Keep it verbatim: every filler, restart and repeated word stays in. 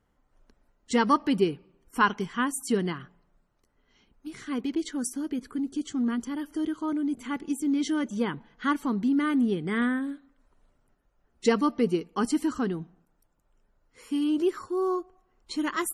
جواب بده، فرقی هست یا نه؟ میخوای به بچه ثابت کنی که چون من طرفدار قانون تبعیض نژادیم حرفم بی‌معنیه نه؟ جواب بده عاطفه خانم. خیلی خوب، چرا از